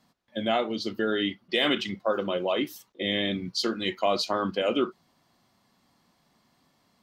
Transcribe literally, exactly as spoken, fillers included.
And that was a very damaging part of my life, and certainly it caused harm to other